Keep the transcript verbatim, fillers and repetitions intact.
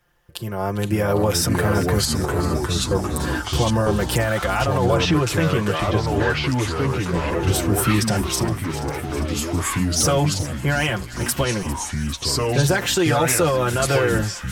You know, maybe I was some kind of plumber or mechanic. I don't know what she was thinking, but she just what she was thinking. Just refused to understand. So here I am explaining. So there's actually also another